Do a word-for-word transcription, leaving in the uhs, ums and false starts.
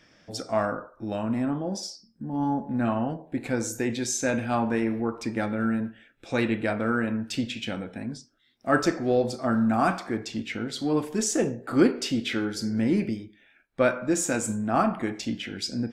are lone animals? Well, no, because they just said how they work together and play together and teach each other things. Arctic wolves are not good teachers. Well, if this said good teachers, maybe, but this says not good teachers. And the